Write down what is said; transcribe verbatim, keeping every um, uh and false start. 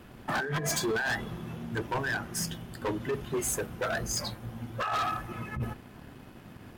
"Understand?" the boy asked, completely surprised.